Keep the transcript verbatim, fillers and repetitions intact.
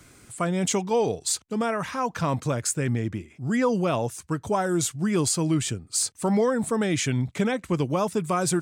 Financial goals, no matter how complex they may be. Real wealth requires real solutions. For more information, connect with a wealth advisor